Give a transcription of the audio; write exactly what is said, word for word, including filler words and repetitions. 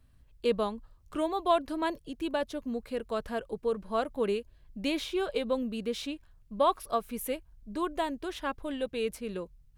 এবং ক্রমবর্ধমান ইতিবাচক মুখের কথার ওপর ভর করে দেশীয় এবং বিদেশী বক্স অফিসে দুর্দান্ত সাফল্য পেয়েছিল।